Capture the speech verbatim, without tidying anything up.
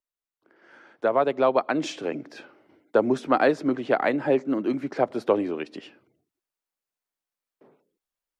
Da war der Glaube anstrengend. Da musste man alles Mögliche einhalten und irgendwie klappt es doch nicht so richtig.